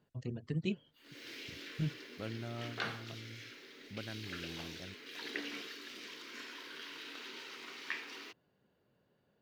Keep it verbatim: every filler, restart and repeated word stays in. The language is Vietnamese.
Thì mình tính tiếp. Ừm. Bên, ơ, bên anh thì anh